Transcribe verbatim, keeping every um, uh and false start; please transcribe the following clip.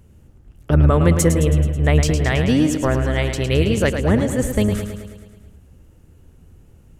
a moment in the nineteen nineties or in the nineteen eighties? Like, when is this thing